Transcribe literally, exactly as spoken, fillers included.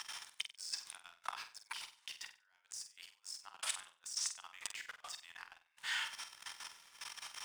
Uh, contender, I would say. He was not a finalist, not making a trip out to Manhattan.